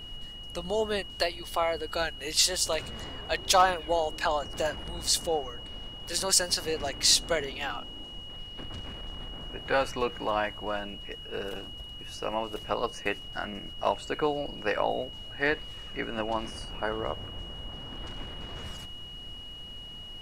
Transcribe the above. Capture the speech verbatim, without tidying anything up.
The moment that you fire the gun, it's just like a giant wall of pellets that moves forward. There's no sense of it like spreading out. It does look like when uh, if some of the pellets hit an obstacle, they all hit, even the ones higher up.